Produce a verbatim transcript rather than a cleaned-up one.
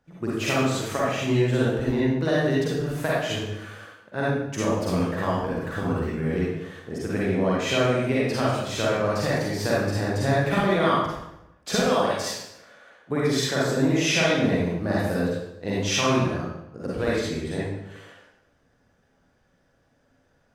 with chunks of fresh news and opinion blended to perfection and dropped on a carpet of comedy, really. It's the Billy White Show. You can get in touch with the show by texting seven ten ten. Coming up tonight, we discuss a new shaming method in China that the police are using.